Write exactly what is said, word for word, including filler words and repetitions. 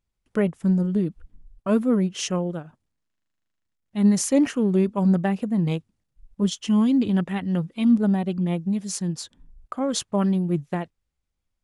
spread from the loop over each shoulder, and the central loop on the back of the neck was joined in a pattern of emblematic magnificence corresponding with that